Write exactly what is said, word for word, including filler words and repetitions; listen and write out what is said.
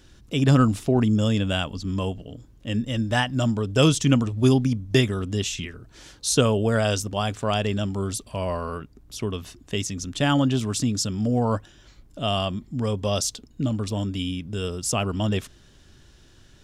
eight hundred forty million dollars of that was mobile. And and that number, those two numbers will be bigger this year. So whereas the Black Friday numbers are sort of facing some challenges, we're seeing some more um, robust numbers on the, the Cyber Monday.